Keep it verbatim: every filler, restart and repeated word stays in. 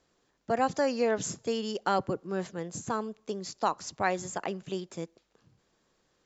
But after a year of steady upward movement, something stocks prices are inflated.